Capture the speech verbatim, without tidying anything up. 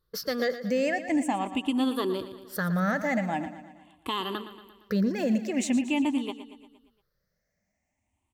പ്രശ്നങ്ങൾ ദൈവത്തിന് സമർപ്പിക്കുന്നത് തന്നെ സമാധാനമാണ്. കാരണം പിന്നെ എനിക്ക് വിഷമിക്കേണ്ടതില്ല.